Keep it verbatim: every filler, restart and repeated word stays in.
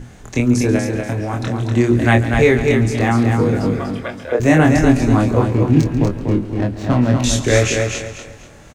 things that I, I want them to do, and I've pared things down for them. But then I'm thinking like, okay, these poor kids had so much stress